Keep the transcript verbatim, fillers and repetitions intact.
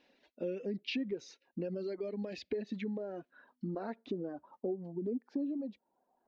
uh, antigas, né? Mas agora uma espécie de uma máquina, ou nem que seja